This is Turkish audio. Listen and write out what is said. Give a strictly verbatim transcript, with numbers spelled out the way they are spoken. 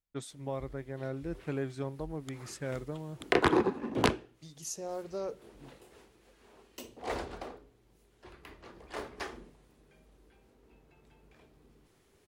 Biliyorsun bu arada genelde televizyonda mı bilgisayarda mı? Bilgisayarda